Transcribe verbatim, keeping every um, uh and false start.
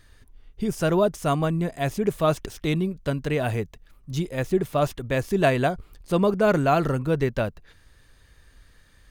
ही सर्वात सामान्य acid fast staining तंत्रे आहेत जी ॲसिड फास्ट बॅसिलायला चमकदार लाल रंग देतात.